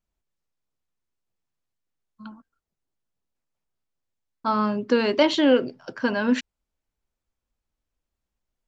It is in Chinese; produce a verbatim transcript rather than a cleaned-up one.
嗯，对，但是可能